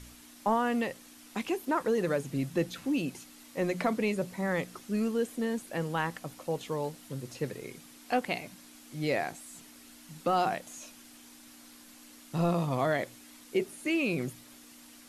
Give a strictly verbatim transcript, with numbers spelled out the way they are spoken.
On, I guess not really the recipe, the tweet, and the company's apparent cluelessness and lack of cultural sensitivity. Okay. Yes. But, oh, all right. It seems